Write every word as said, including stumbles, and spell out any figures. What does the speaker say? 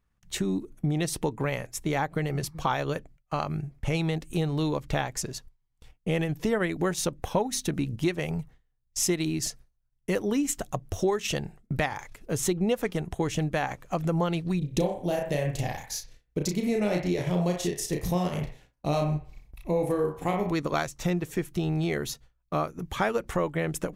two municipal grants. The acronym is PILOT, um, Payment in Lieu of Taxes. And in theory, we're supposed to be giving cities at least a portion back, a significant portion back of the money we don't let them tax. But to give you an idea how much it's declined, um, over probably the last ten to fifteen years, uh, the pilot programs that